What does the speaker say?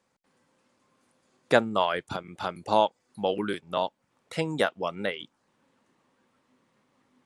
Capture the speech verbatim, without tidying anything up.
近來頻頻撲冇聯絡，聽日搵你